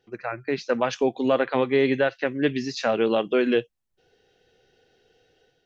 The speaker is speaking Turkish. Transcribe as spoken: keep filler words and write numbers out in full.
kanka. İşte başka okullara kavgaya giderken bile bizi çağırıyorlardı. Öyle